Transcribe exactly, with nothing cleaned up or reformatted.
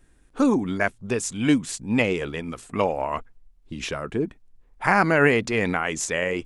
"Who left this loose nail in the floor?" he shouted. "Hammer it in, I say,